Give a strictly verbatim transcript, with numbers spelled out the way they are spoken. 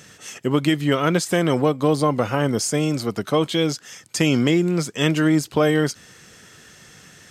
It will give you an understanding of what goes on behind the scenes with the coaches, team meetings, injuries, players.